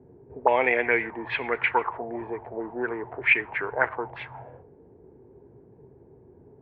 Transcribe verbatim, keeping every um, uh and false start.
Bonnie, I know you do so much work for music, and we really appreciate your efforts.